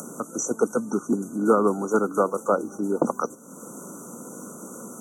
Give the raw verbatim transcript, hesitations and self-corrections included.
بشكل تبدو في الإجابة مجرد باب طائفية فقط.